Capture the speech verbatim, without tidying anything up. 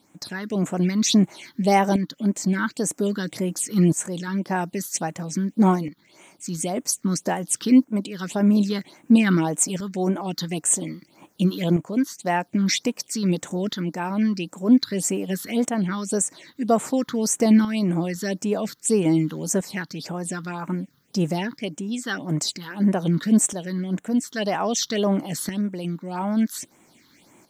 Vertreibung von Menschen während und nach des Bürgerkriegs in Sri Lanka bis zweitausendneun. Sie selbst musste als Kind mit ihrer Familie mehrmals ihre Wohnorte wechseln. In ihren Kunstwerken stickt sie mit rotem Garn die Grundrisse ihres Elternhauses über Fotos der neuen Häuser, die oft seelenlose Fertighäuser waren. Die Werke dieser und der anderen Künstlerinnen und Künstler der Ausstellung Assembling Grounds